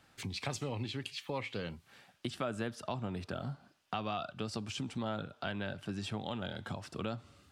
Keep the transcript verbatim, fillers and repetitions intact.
Ich kann es mir auch nicht wirklich vorstellen. Ich war selbst auch noch nicht da, aber du hast doch bestimmt schon mal eine Versicherung online gekauft, oder?